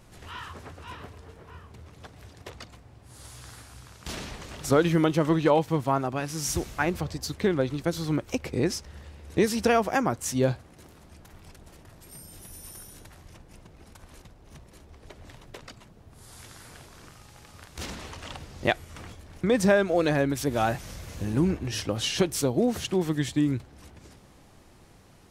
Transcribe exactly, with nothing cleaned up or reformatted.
Sollte ich mir manchmal wirklich aufbewahren, aber es ist so einfach, die zu killen, weil ich nicht weiß, was so eine Ecke ist. Jetzt ich drei auf einmal ziehe. Ja. Mit Helm, ohne Helm, ist egal. Lundenschloss, Schütze, Rufstufe gestiegen.